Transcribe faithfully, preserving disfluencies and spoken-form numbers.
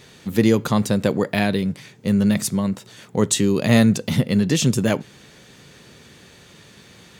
video content that we're adding in the next month or two. And in addition to that,